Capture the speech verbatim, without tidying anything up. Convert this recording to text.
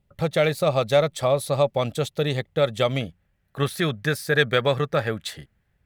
ଅଠଚାଳିଶ ହଜାର ଛଅଶହ ପଞ୍ଚସ୍ତରୀ ହେକ୍ଟର ଜମି କୃଷି ଉଦ୍ଦେଶ୍ୟରେ ବ୍ୟବହୃତ ହେଉଛି ।